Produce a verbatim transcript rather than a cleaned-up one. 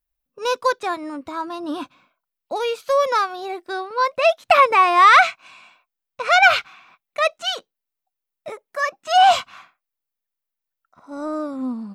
猫ちゃんのためにおいしそうなミルク持ってきたんだよ。ほら、こっちこっち。ふーん。